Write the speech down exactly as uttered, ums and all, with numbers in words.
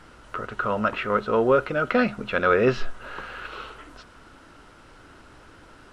protocol, make sure it's all working okay, which I know it is.